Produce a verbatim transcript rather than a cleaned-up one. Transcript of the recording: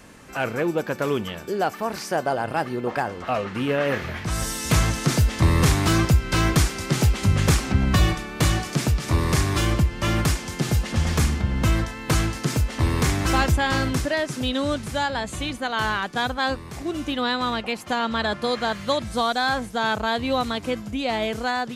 Arreu de Catalunya. La força de la ràdio local. El Dia R. Passen tres minuts de les sis de la tarda. Continuem amb aquesta marató de dotze hores de ràdio amb aquest Dia R.